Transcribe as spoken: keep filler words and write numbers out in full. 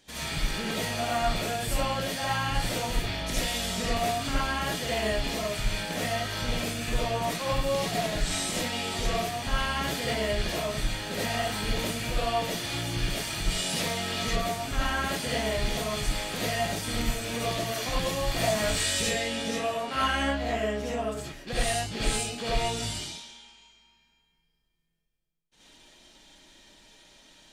Change your mind and just let me go.